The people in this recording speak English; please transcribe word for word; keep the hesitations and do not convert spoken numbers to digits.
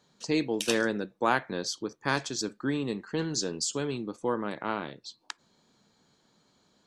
table there in the blackness, with patches of green and crimson swimming before my eyes.